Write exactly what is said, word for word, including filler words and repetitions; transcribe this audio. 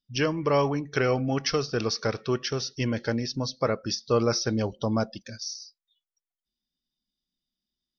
John Browning creó muchos de los cartuchos y mecanismos para pistolas semiautomáticas.